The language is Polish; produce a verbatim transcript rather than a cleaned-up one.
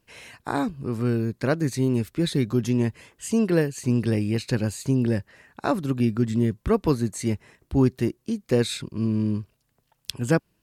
A w, tradycyjnie w pierwszej godzinie single, single i jeszcze raz single, a w drugiej godzinie propozycje, płyty i też mm, zap-